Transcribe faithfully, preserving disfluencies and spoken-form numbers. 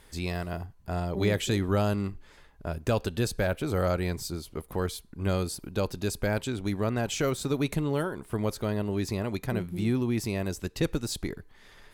Louisiana. Uh, we actually run uh, Delta Dispatches. Our audience, is, of course, knows Delta Dispatches. We run that show so that we can learn from what's going on in Louisiana. We kind of mm-hmm. view Louisiana as the tip of the spear.